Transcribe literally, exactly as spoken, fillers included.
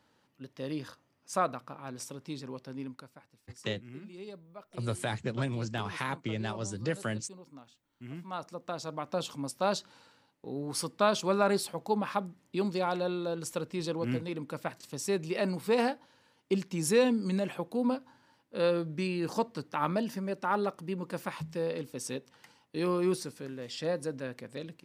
للتاريخ صادقة على الاستراتيجية الوطنية لمكافحة الفساد اللي هي of the fact that Lynn was now happy and that was the difference. ما ثلاثة عشر أربعة عشر خمسة عشر وستة عشر ولا رئيس حكومة حب يمضي على الاستراتيجية الوطنية لمكافحة الفساد لأنه فيها التزام من الحكومة بخطة عمل فيما يتعلق بمكافحة الفساد. يوسف الشهاد زاد كذلك